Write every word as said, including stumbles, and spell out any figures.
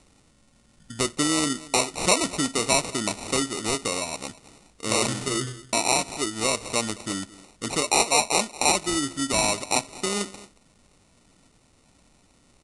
But then, uh, Summertooth is actually my favorite with that album. Um, so I absolutely love Summertooth. And so I, I, I, I agree with you guys. I think